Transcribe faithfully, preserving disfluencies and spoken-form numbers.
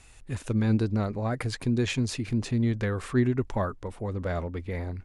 If the men did not like his conditions, he continued, they were free to depart before the battle began.